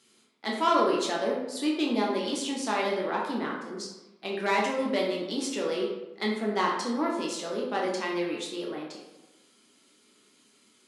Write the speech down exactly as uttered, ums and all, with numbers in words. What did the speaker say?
and follow each other, sweeping down the eastern side of the Rocky Mountains and gradually bending easterly and from that to northeasterly by the time they reach the Atlantic.